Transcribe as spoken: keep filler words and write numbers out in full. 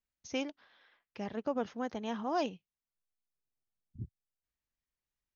Sil, qué rico perfume tenías hoy.